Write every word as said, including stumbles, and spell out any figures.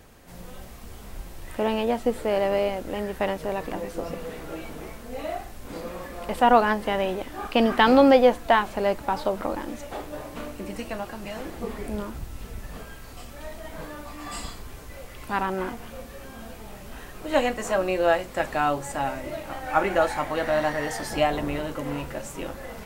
Pero en ella sí se le ve la indiferencia de la clase social. Esa arrogancia de ella, que ni tan donde ella está se le pasó arrogancia. ¿Entiendes que no ha cambiado? No. Para nada. Mucha gente se ha unido a esta causa, ha brindado su apoyo a través de las redes sociales, medios de comunicación.